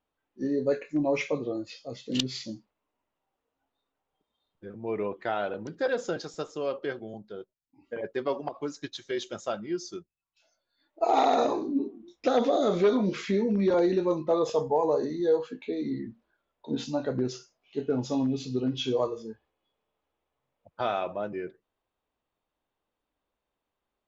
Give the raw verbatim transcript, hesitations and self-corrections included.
e vai criando novos padrões. Acho que tem isso sim. Demorou, cara. Muito interessante essa sua pergunta. É, teve alguma coisa que te fez pensar nisso? Ah, tava vendo um filme e aí levantaram essa bola aí, aí eu fiquei com isso na cabeça. Fiquei pensando nisso durante horas aí. Ah, maneiro.